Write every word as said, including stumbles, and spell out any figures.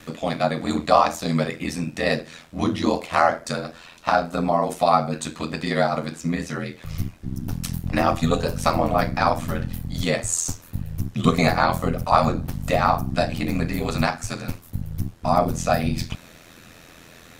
the point that it will die soon, but it isn't dead. Would your character have the moral fibre to put the deer out of its misery? Now, if you look at someone like Alfred, yes. Looking at Alfred, I would doubt that hitting the deer was an accident. I would say he's